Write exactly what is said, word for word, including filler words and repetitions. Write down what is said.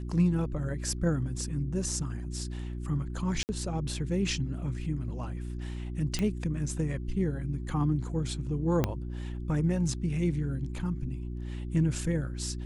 clean up our experiments in this science from a cautious observation of human life and take them as they appear in the common course of the world, by men's behavior in company, in affairs,